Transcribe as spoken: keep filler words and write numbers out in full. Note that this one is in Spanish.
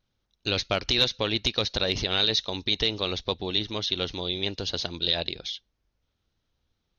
Los partidos políticos tradicionales compiten con los populismos y los movimientos asamblearios.